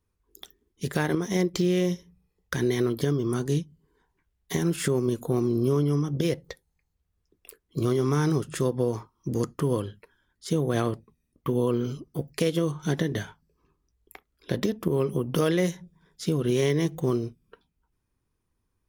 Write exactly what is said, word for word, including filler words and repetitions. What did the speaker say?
I kare ma en tye ka neno jami magi, en ocung i kom nyonyo mabit, nyonyo man ocubo but twol ci oweko twol okeco adada, ladit twol odole ci oryene kun